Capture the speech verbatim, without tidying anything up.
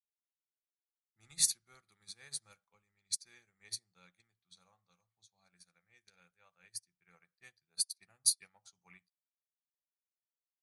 Ministri pöördumise eesmärk oli ministeeriumi esindaja kinnitusel anda rahvusvahelisele meediale teada Eesti prioriteetidest finants- ja maksupoliitikas.